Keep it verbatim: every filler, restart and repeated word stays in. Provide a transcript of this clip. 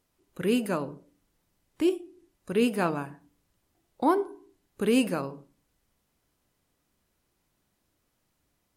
Прыгал. Ты прыгала. Он прыгал.